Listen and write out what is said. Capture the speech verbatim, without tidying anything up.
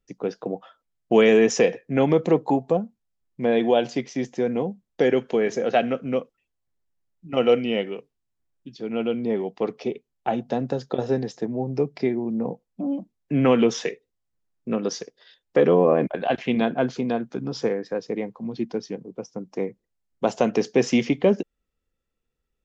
Es como, puede ser. No me preocupa, me da igual si existe o no, pero puede ser. O sea, no, no, no lo niego. Yo no lo niego porque hay tantas cosas en este mundo que uno mm, no lo sé, no lo sé. Pero en- al, al final, al final, pues no sé, o sea, serían como situaciones bastante, bastante específicas.